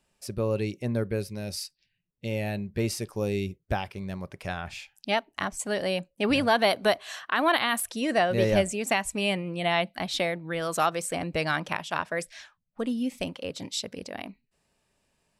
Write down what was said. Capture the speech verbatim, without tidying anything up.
flexibility in their business and basically backing them with the cash. Yep, absolutely. Yeah, we yeah. love it. But I want to ask you though, yeah, because yeah. you just asked me and, you know, I, I shared reels. Obviously, I'm big on cash offers. What do you think agents should be doing?